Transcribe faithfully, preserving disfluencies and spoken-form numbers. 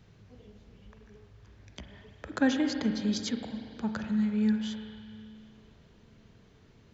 покажи статистику по коронавирусу